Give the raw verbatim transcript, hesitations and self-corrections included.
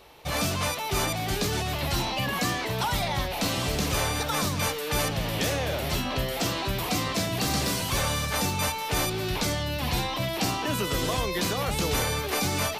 This is a long guitar solo.